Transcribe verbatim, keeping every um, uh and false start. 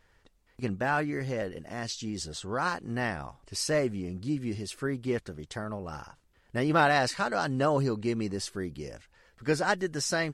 You can bow your head and ask Jesus right now to save you and give you his free gift of eternal life. Now you might ask, how do I know he'll give me this free gift? Because I did the same